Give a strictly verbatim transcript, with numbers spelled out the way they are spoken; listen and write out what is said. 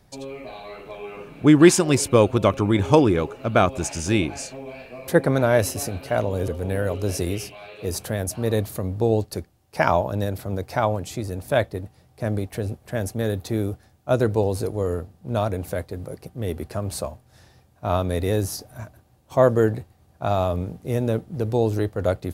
We recently spoke with Doctor Reed Holyoke about this disease. Trichomoniasis in cattle is a venereal disease. It's transmitted from bull to cow, and then from the cow, when she's infected, can be trans transmitted to other bulls that were not infected but may become so. Um, it is harbored um, in the, the bull's reproductive